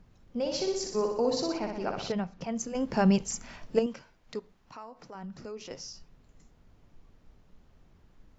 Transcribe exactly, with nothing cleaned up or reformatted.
Nations will also have the option of cancelling permits linked to power plant closures.